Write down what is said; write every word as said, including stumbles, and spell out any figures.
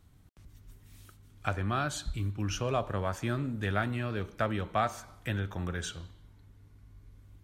Además, impulsó la aprobación del Año de Octavio Paz en el Congreso.